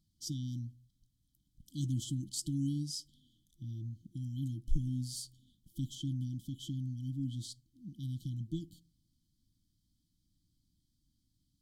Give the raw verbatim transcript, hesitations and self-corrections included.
some other short stories, um, or, you know, prose, fiction, nonfiction, whatever, just any kind of book.